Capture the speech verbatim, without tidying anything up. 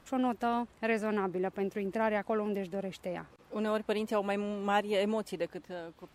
și o notă rezonabilă pentru intrare acolo unde își dorește ea. Uneori părinții au mai mari emoții decât copiii.